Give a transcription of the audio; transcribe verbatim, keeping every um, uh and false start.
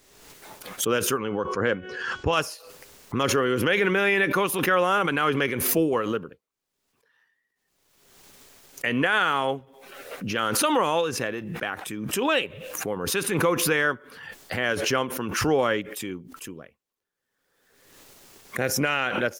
So that certainly worked for him. Plus, I'm not sure if he was making a million at Coastal Carolina, but now he's making four at Liberty. And now John Summerall is headed back to Tulane. Former assistant coach there has jumped from Troy to Tulane. That's not that's